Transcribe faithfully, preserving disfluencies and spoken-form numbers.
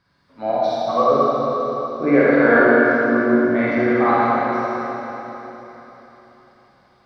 Most notably occurred through major conflicts.